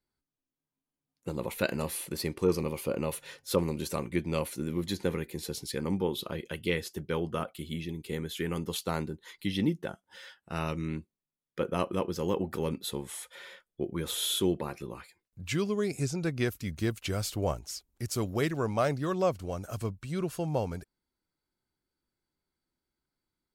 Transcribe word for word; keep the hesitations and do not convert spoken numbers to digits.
they're never fit enough. The same players are never fit enough. Some of them just aren't good enough. We've just never had consistency of numbers, I, I guess, to build that cohesion and chemistry and understanding, because you need that. Um, but that that was a little glimpse of what we're so badly lacking. Jewelry isn't a gift you give just once. It's a way to remind your loved one of a beautiful moment